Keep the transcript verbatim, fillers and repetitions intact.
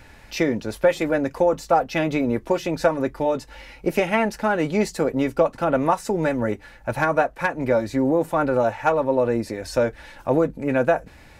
tunes, especially when the chords start changing and you're pushing some of the chords. If your hand's kind of used to it and you've got kind of muscle memory of how that pattern goes, you will find it a hell of a lot easier. So I would, you know, that